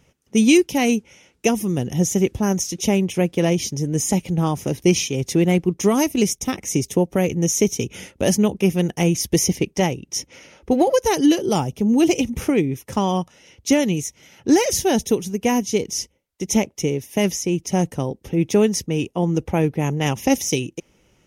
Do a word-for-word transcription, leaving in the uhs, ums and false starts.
The U K government has said it plans to change regulations in the second half of this year to enable driverless taxis to operate in the city, but has not given a specific date. But what would that look like, and will it improve car journeys? Let's first talk to the gadget detective, Fevzi Turkulp, who joins me on the programme now. Fevzi,